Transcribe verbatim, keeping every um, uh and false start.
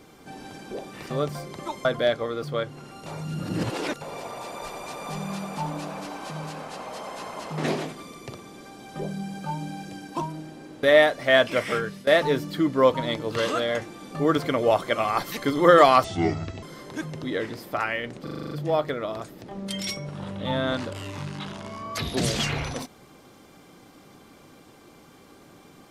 So let's slide back over this way. That had to hurt. That is two broken ankles right there. We're just gonna walk it off because we're awesome. We are just fine. Just walking it off. And boom.